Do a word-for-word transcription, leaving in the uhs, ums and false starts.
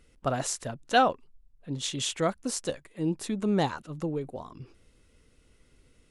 But I stepped out, and she struck the stick into the mat of the wigwam.